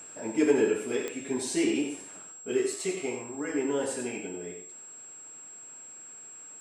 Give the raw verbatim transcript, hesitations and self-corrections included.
and giving it a flick, you can see that it's ticking really nice and evenly.